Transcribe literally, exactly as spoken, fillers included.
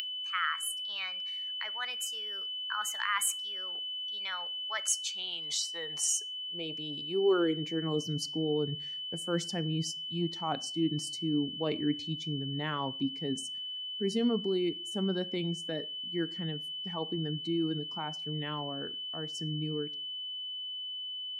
past. And I wanted to also ask you, you know, what's changed since maybe you were in journalism school and the first time you you taught students to what you're teaching them now, because presumably some of the things that you're kind of helping them do in the classroom now are, are some newer